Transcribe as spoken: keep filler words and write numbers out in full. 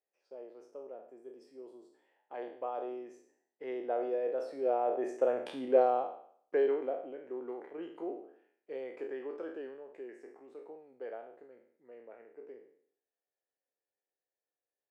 O sea, hay restaurantes deliciosos, hay bares, eh, la vida de la ciudad es tranquila, pero la, la, lo, lo rico, eh, que te digo treinta y uno, que se cruza con verano, que me, me imagino que te,